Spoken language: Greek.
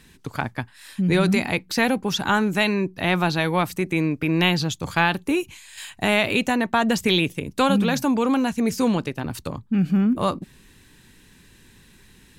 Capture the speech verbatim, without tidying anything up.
του Χάκα. Mm-hmm. Διότι ε, ξέρω πως αν δεν έβαζα εγώ αυτή την πινέζα στο χάρτη, ε, ήταν πάντα στη λύθη. Τώρα mm-hmm. τουλάχιστον μπορούμε να θυμηθούμε ότι ήταν αυτό. Mm-hmm. Ο,